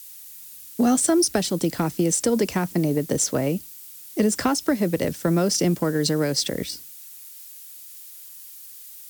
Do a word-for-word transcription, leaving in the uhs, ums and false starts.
While some specialty coffee is still decaffeinated this way, it is cost prohibitive for most importers or roasters.